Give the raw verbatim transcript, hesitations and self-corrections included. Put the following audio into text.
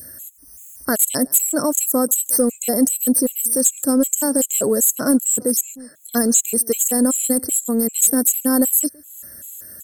Anerkennen Aufforderung der interventionistisch Kommentare der U S verantwortlich, einschließlich der noch Erklärungen des nationalen